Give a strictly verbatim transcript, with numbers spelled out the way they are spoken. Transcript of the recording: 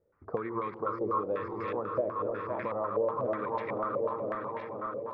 Cody Rhodes wrestles with a torn pec, but our world